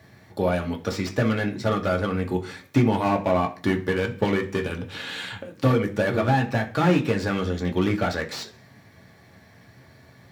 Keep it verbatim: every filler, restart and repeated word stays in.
koko ajan, mutta siis tämmöinen, sanotaan semmoinen niin kuin Timo Haapala-tyyppinen poliittinen toimittaja, joka vääntää kaiken semmoiseksi niin kuin likaseksi